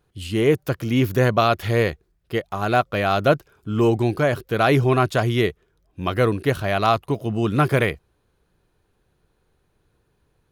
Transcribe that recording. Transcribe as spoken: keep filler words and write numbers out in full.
یہ تکلیف دہ بات ہے کہ اعلی قیادت لوگوں کا اختراعی ہونا چاہیے مگر ان کے خیالات کو قبول نہ کرے۔